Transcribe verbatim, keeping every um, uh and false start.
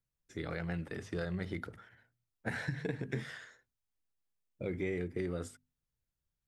Sí, obviamente, Ciudad de México. Ok, ok, vas.